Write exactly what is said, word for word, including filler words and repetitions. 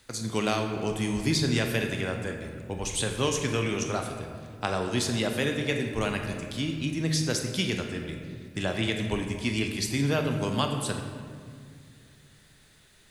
Χατζηνικολάου ότι ουδής ενδιαφέρεται για τα τέμπη, όπως ψευδώς και δόλιος γράφεται, αλλά ουδής ενδιαφέρεται για την προανακριτική ή την εξεταστική για τα τέμπη, δηλαδή για την πολιτική διελκυστίνδα των κομμάτων της